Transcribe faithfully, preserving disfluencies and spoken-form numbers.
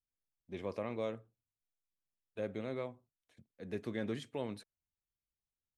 Eles voltaram agora. É bem legal. É, daí tu ganha dois diplomas.